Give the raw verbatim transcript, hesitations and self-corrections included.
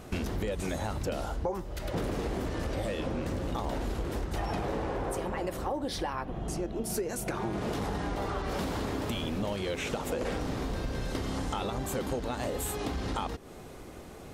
werden härter. Bumm. Helden auf. Sie haben eine Frau geschlagen. Sie hat uns zuerst gehauen. Die neue Staffel. Alarm für Cobra elf. Ab